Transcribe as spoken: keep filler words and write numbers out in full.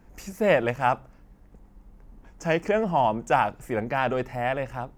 พิเศษเลยครับใช้เครื่องหอมจากศรีลังกาโดยแท้เลยครับ